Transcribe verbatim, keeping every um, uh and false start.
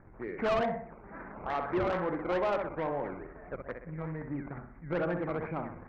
Ciao. Abbiamo ritrovato sua moglie. Non mi dica, veramente maresciallo.